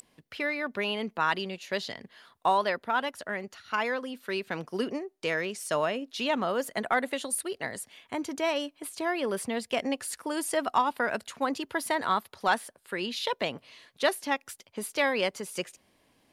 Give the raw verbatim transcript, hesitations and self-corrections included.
Superior brain and body nutrition. All their products are entirely free from gluten, dairy, soy, G M Os, and artificial sweeteners. And today, Hysteria listeners get an exclusive offer of twenty percent off plus free shipping. Just text Hysteria to sixty.